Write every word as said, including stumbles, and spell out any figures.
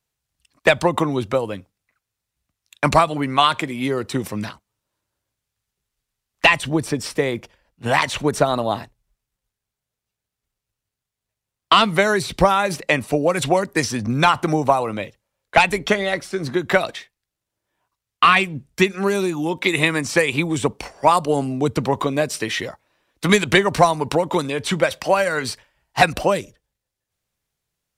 that Brooklyn was building and probably mock it a year or two from now. That's what's at stake. That's what's on the line. I'm very surprised, and for what it's worth, this is not the move I would have made. I think Kenny Atkinson's a good coach. I didn't really look at him and say he was a problem with the Brooklyn Nets this year. To me, the bigger problem with Brooklyn, their two best players haven't played.